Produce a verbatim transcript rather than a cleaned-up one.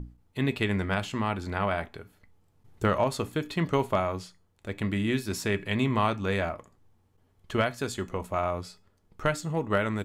indicating the master mod is now active. There are also fifteen profiles that can be used to save any mod layout. To access your profiles, press and hold right on the